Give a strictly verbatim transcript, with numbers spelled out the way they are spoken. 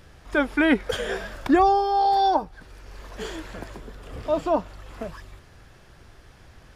Fly! Ja! Altså